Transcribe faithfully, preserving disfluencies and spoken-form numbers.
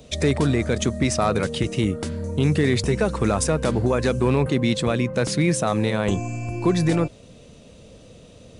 रिश्ते को लेकर चुप्पी साध रखी थी। इनके रिश्ते का खुलासा तब हुआ जब दोनों के बीच वाली तस्वीर सामने आई। कुछ दिनों